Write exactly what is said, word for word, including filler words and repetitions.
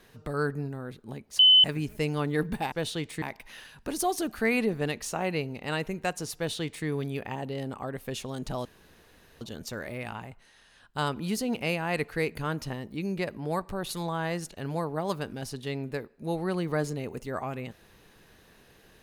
burden or like heavy thing on your back, especially track, but it's also creative and exciting. And I think that's especially true when you add in artificial intelligence or A I. Um, using A I to create content, you can get more personalized and more relevant messaging that will really resonate with your audience.